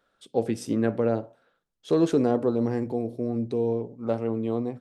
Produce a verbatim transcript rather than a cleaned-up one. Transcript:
oficina para solucionar problemas en conjunto, las reuniones.